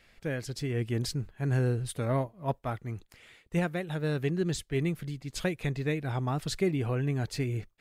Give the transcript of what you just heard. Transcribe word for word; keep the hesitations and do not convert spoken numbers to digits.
Det er altså til Erik Jensen. Han havde større opbakning. Det her valg har været ventet med spænding, fordi de tre kandidater har meget forskellige holdninger til